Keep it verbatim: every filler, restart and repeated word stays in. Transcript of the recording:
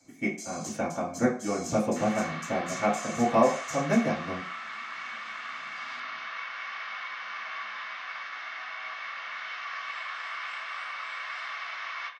กิจอุตสาหกรรมรถยนต์ผสมผสานกันนะครับแต่พวกเขาทำได้อย่างไร